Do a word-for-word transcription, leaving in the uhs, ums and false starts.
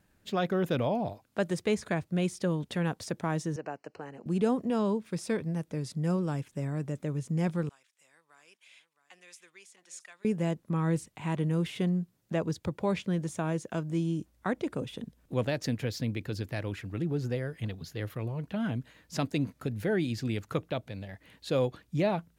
like Earth at all. But the spacecraft may still turn up surprises about the planet. We don't know for certain that there's no life there, that there was never life there, right? And there's the recent discovery that Mars had an ocean that was proportionally the size of the Arctic Ocean. Well, that's interesting because if that ocean really was there, and it was there for a long time, something could very easily have cooked up in there. So, yeah,